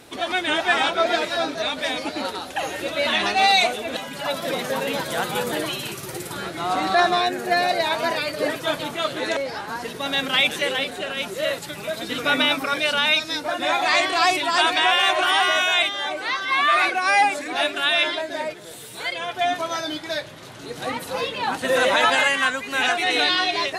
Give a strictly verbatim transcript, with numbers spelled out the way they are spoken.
Shilpa ma'am sir यहाँ पर right से, शिल्पा मैम राइट से राइट से राइट से Shilpa ma'am from your right right right Shilpa ma'am right right ma'am right भाई कर रहे हैं ना रुकना